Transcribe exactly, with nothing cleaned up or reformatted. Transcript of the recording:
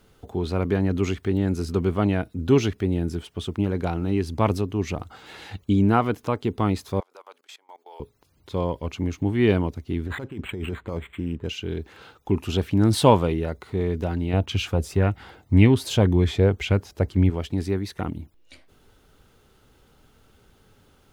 zarabiania dużych pieniędzy, zdobywania dużych pieniędzy w sposób nielegalny jest bardzo duża. I nawet takie państwo, wydawać by się mogło, to o czym już mówiłem, o takiej wysokiej przejrzystości i też kulturze finansowej jak Dania czy Szwecja, nie ustrzegły się przed takimi właśnie zjawiskami.